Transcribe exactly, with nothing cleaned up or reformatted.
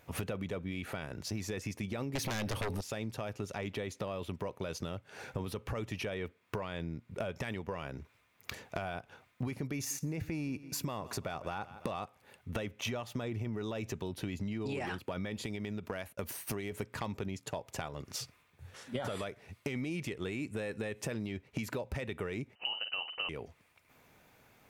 for W W E fans. He says he's the youngest man to hold the same title as A J Styles and Brock Lesnar, and was a protege of Brian uh, Daniel Bryan. Uh, we can be sniffy smarks about that, but they've just made him relatable to his new audience yeah. by mentioning him in the breath of three of the company's top talents. Yeah. So, like, immediately they're they're telling you he's got pedigree.